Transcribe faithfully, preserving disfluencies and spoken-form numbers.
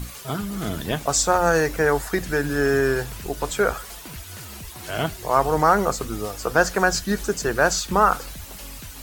Ah, ja. Og så øh, kan jeg jo frit vælge operatør. Ja. Og abonnement og så videre. Så hvad skal man skifte til? Hvad er smart?